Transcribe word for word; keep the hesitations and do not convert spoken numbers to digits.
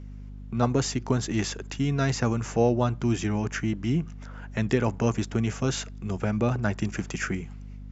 Number sequence is T nine seven four one two zero three B and date of birth is twenty-first November nineteen fifty-three.